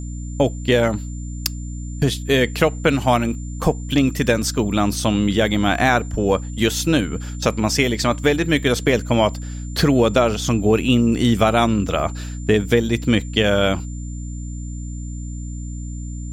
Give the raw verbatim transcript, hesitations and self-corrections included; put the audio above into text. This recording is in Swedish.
Och eh, eh, kroppen har en koppling till den skolan som Yagima är på just nu. Så att man ser liksom att väldigt mycket av spelet kommer att trådar som går in i varandra. Det är väldigt mycket